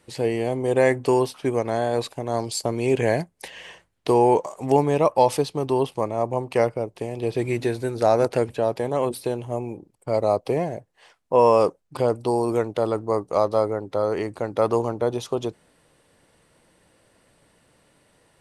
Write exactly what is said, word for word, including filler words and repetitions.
सही है। मेरा एक दोस्त भी बना है, उसका नाम समीर है। तो वो मेरा ऑफिस में दोस्त बना। अब हम क्या करते हैं, जैसे कि जिस दिन ज़्यादा थक जाते हैं ना, उस दिन हम घर आते हैं और घर दो घंटा, लगभग आधा घंटा, एक घंटा, दो घंटा, जिसको